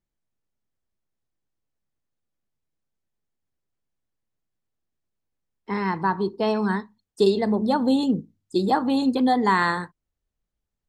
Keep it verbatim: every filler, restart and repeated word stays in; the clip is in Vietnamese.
À, và Viettel hả? Chị là một giáo viên, chị giáo viên cho nên là